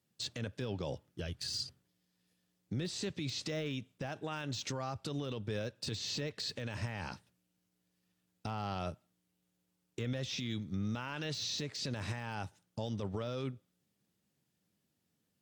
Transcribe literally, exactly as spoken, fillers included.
and a field goal. Yikes. Mississippi State, that line's dropped a little bit to six and a half. Uh, M S U minus six and a half on the road.